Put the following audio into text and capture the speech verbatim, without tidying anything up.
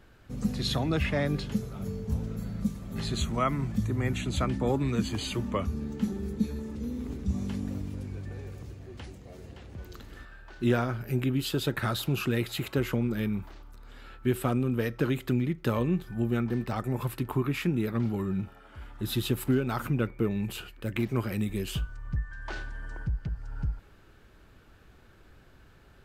Die Sonne scheint, es ist warm, die Menschen sind baden, es ist super. Ja, ein gewisser Sarkasmus schleicht sich da schon ein. Wir fahren nun weiter Richtung Litauen, wo wir an dem Tag noch auf die Kurische nähern wollen. Es ist ja früher Nachmittag bei uns, da geht noch einiges.